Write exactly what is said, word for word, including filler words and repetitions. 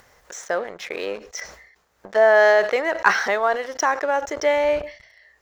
So intrigued. The thing that I wanted to talk about today